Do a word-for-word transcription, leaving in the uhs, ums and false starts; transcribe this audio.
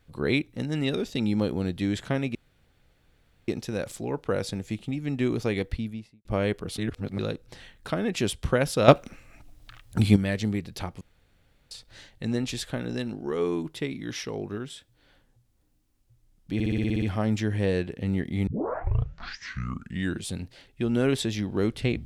great. And then the other thing you might want to do is kind of get, get into that floor press. And if you can even do it with like a P V C pipe or cedar, like kind of just press up. You can imagine be at the top of it. And then just kind of then rotate your shoulders behind your head and your, your ears. And you'll notice as you rotate